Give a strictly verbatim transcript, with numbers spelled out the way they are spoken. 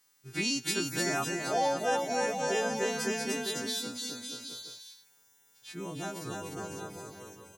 Be to them all that live in existence. Chew on that for a little.